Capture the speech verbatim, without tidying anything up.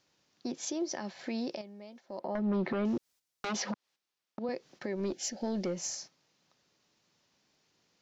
It seems are free and meant for all migrant work permits holders.